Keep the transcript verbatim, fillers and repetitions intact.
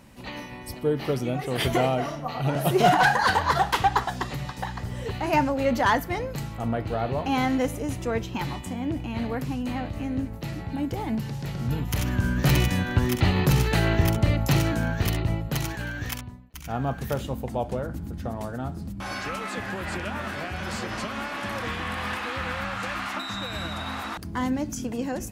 It's very presidential with the dog. Hey, I'm Aaliyah Jasmine. I'm Mike Bradwell. And this is George Hamilton, and we're hanging out in my den. Mm-hmm. I'm a professional football player for Toronto Argonauts. Joseph puts it up, has some time, and it is a touchdown. I'm a T V host.